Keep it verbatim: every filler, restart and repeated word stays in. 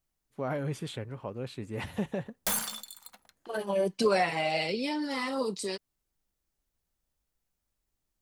玩游戏省出好多时间。呃，对，因为我觉得